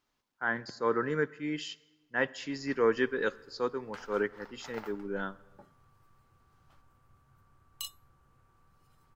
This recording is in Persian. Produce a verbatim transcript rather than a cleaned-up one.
پنج سال و نیم پیش نه چیزی راجع به اقتصاد مشارکتی شنیده بودم